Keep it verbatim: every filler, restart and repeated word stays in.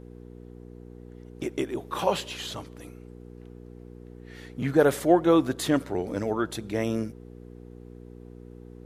It, it, it'll cost you something. You've got to forego the temporal in order to gain